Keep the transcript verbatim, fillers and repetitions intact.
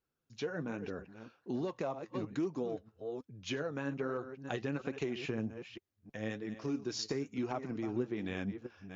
gerrymander. Look up, you know, Google gerrymander identification and include the state you happen to be living in.